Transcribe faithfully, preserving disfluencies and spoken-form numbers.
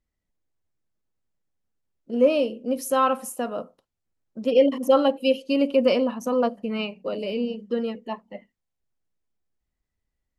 ليه؟ نفسي اعرف السبب. دي ايه اللي حصل لك فيه؟ احكي لي كده، ايه اللي حصل لك هناك، ولا ايه الدنيا بتاعتك؟